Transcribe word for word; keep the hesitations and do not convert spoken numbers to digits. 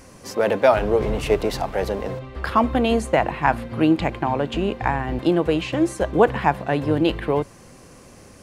where the Belt and Road initiatives are present in. Companies that have green technology and innovations would have a unique role.